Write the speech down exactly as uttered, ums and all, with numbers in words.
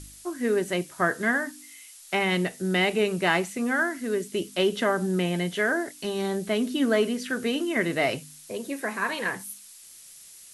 who is a partner, and Megan Geisinger, who is the H R manager. And thank you, ladies, for being here today. Thank you for having us.